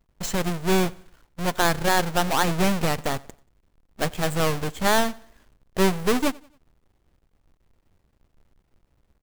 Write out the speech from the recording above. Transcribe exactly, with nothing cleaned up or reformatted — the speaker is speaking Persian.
بشریه مقرر و معین گردد و کذالک قوه